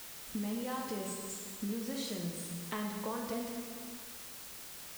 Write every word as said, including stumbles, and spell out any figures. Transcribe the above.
Many artists, musicians, and content